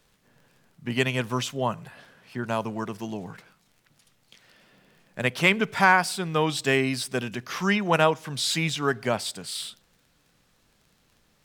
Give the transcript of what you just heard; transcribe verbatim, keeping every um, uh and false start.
Beginning at verse one, hear now the word of the Lord. And it came to pass in those days that a decree went out from Caesar Augustus